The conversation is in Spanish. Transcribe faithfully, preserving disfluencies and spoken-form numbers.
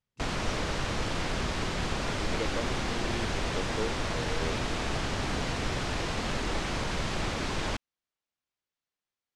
Pero estamos muy poco, eh,